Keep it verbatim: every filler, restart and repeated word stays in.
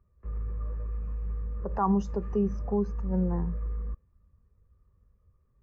Потому что ты искусственная.